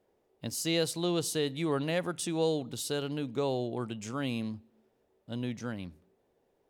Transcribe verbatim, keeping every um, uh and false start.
And C S Lewis said, you are never too old to set a new goal or to dream a new dream.